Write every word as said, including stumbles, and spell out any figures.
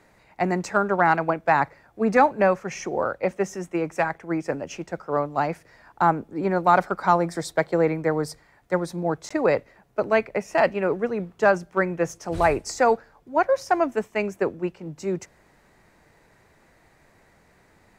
and then turned around and went back. We don't know for sure if this is the exact reason that she took her own life. Um, you know, a lot of her colleagues are speculating there was there was more to it. But like I said, you know, it really does bring this to light. So what are some of the things that we can do to